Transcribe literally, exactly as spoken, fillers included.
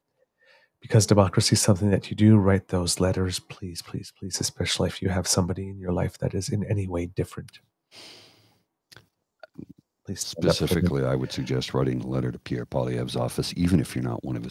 Because democracy is something that you do. Write those letters, please, please, please, especially if you have somebody in your life that is in any way different. Please. Specifically, I would suggest writing a letter to Pierre Poilievre's office, even if you're not one of his